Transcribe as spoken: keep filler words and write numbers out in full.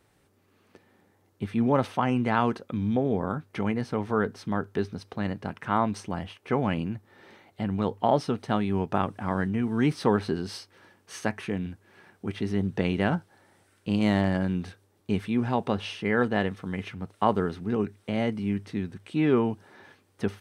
If you want to find out more, join us over at smart business planet dot com slash join, and we'll also tell you about our new resources section, which is in beta. And if you help us share that information with others, we'll add you to the queue to